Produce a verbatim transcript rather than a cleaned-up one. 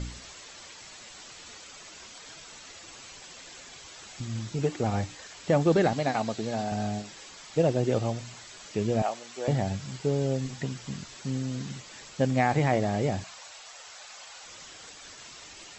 Ừ, không biết lời. Thế ông cứ biết làm thế nào mà tự nhiên là biết là giai điệu không? Kiểu như là ông cứ ấy hả? Cứ ngân nga thế hay là ấy à?